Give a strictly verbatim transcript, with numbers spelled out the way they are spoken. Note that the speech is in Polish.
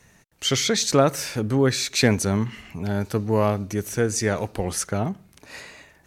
Przez sześć lat byłeś księdzem. To była diecezja opolska.